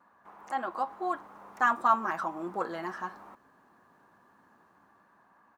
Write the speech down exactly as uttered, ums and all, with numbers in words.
แต่หนูก็พูดตามความหมายของบทเลยนะคะ